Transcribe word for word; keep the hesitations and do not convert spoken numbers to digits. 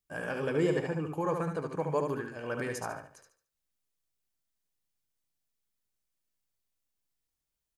اغلبيه بيحب الكوره، فانت بتروح برضو للاغلبيه ساعات.